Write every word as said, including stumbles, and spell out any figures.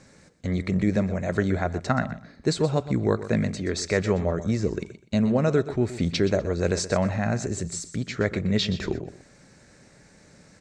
and you can do them whenever you have the time. This will help you work them into your schedule more easily. And one other cool feature that Rosetta Stone has is its speech recognition tool.